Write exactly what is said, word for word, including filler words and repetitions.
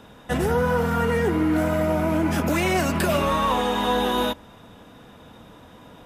And on and on we'll go.